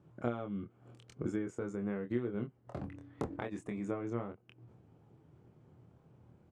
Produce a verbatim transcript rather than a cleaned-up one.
Um, Hosea says I never agree with him. I just think he's always wrong.